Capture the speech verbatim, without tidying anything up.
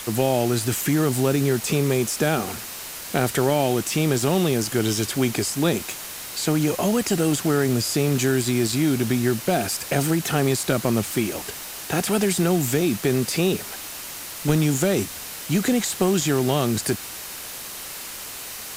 of all is the fear of letting your teammates down. After all, a team is only as good as its weakest link. So you owe it to those wearing the same jersey as you to be your best every time you step on the field. That's why there's no vape in team. When you vape, you can expose your lungs to